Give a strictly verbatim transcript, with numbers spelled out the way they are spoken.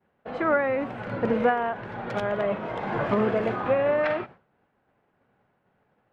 Churros, the dessert. Where are they? Oh, they look good.